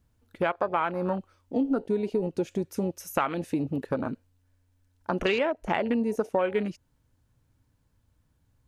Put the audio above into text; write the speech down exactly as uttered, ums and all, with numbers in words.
Körperwahrnehmung und natürliche Unterstützung zusammenfinden können. Andrea teilt in dieser Folge nicht